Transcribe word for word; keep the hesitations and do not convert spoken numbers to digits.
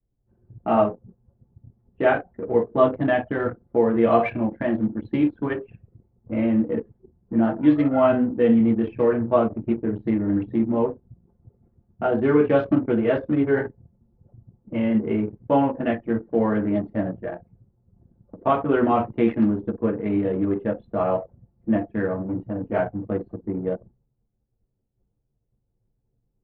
uh, jack or plug connector for the optional transmit receive switch. And if you're not using one, then you need the shorting plug to keep the receiver in receive mode. Uh, zero adjustment for the S meter, and a phono connector for the antenna jack. A popular modification was to put a, a U H F style connector on the antenna jack in place of the uh,